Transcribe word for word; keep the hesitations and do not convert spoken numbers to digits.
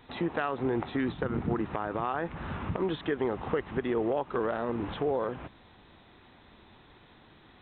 two thousand two seven forty-five i. I'm just giving a quick video walk around tour